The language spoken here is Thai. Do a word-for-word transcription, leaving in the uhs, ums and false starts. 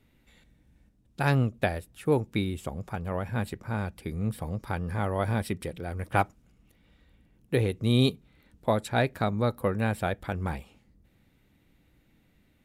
ตั้งแต่ช่วงปีสองพันห้าร้อยห้าสิบห้าถึงสองพันห้าร้อยห้าสิบเจ็ดแล้วนะครับด้วยเหตุนี้พอใช้คำว่าโคโรนาสายพันธุ์ใหม่